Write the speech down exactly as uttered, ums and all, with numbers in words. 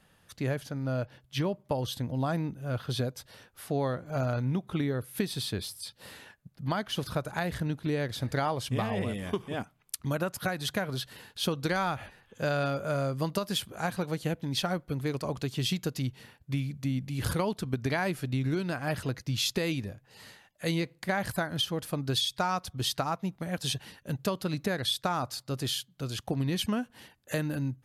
Die heeft een uh, jobposting online uh, gezet voor uh, nuclear physicists. Microsoft gaat eigen nucleaire centrales bouwen. Ja, ja, ja, ja. Maar dat ga je dus krijgen. Dus zodra... Uh, uh, want dat is eigenlijk wat je hebt in die cyberpunkwereld ook. Dat je ziet dat die, die, die, die grote bedrijven... die runnen eigenlijk die steden. En je krijgt daar een soort van... de staat bestaat niet meer echt. Dus een totalitaire staat, dat is, dat is communisme. En een